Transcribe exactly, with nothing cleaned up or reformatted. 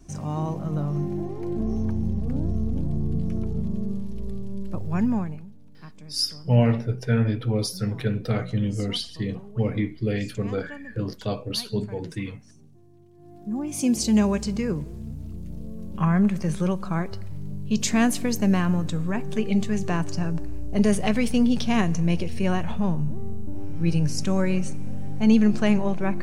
It's all alone. But one morning, after his Smart attended Western Kentucky University, where he played for the Hilltoppers football team. Noy seems to know what to do. Armed with his little cart, he transfers the mammal directly into his bathtub and does everything he can to make it feel at home, reading stories and even playing old records.